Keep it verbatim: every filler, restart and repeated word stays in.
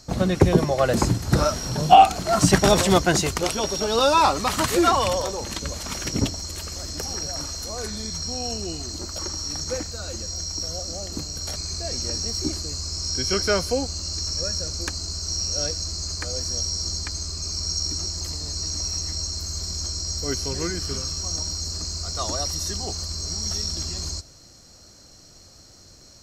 train d'éclairer Morales. Ah, c'est pas grave, tu m'as pincé. Attention, attention, il y en a là, le marteau c'est là. Ah non, ça va. Oh, il est beau. Il est une belle taille. Putain, il est agressif. T'es sûr que c'est un faux? Ouais, c'est un faux. Ah ouais, ah ouais, c'est un faux. Oh, ils sont jolis ceux-là. Attends, regarde si c'est beau.